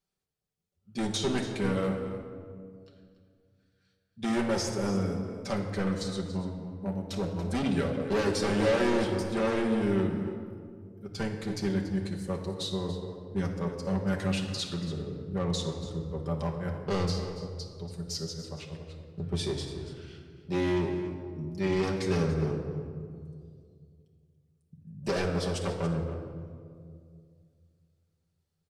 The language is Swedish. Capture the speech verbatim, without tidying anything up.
Det är inte så mycket... Det är ju mest tankar efter vad man tror att man vill göra. Ja, exakt. Jag är, jag är ju... Jag tänker tillräckligt mycket för att också veta att ja, men jag kanske inte skulle göra så av den anledningen. Mm. Så att de får inte se sin farsa. Ja, precis. Det är, det är egentligen det enda som stoppar nu.